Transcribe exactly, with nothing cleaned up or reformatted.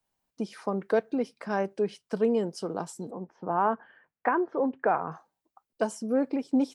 dich von Göttlichkeit durchdringen zu lassen, und zwar ganz und gar. Dass wirklich nicht